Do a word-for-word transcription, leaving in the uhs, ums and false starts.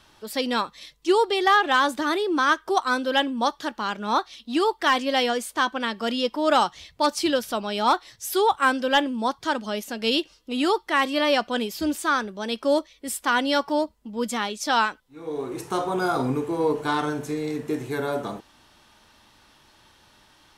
छैन। त्यो बेला राजधानी मागको आन्दोलन मत्थर पार्न यो कार्यालय स्थापना गरिएको र पछिल्लो समय सो आन्दोलन मत्थर भएसँगै यो कार्यालय पनि सुनसान बनेको स्थानीयको बुझाइ छ। यो स्थापना हुनुको कारण चाहिँ त्यतिखेर